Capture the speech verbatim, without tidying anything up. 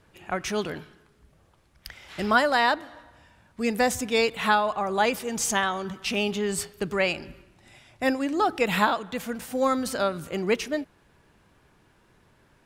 our children. In my lab, we investigate how our life in sound changes the brain. And we look at how different forms of enrichment